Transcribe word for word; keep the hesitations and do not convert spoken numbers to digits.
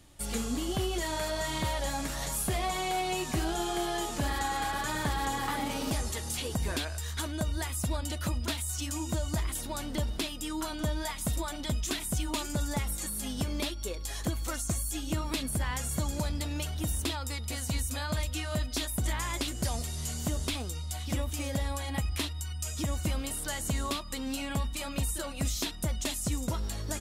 You need to let him say goodbye. I'm the Undertaker, I'm the last one to caress you, the last one to bathe you, I'm the last one to dress you, I'm the last to see you naked, the first to see your insides, the one to make you smell good, cause you smell like you have just died. You don't feel pain, you don't feel it when I cut, you don't feel me slice you up, and you don't feel me, so you shut that dress you up like